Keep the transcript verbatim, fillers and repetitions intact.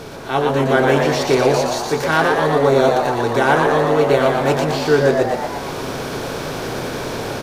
I will do my major scales, staccato on the way up and legato on the way down, making sure that the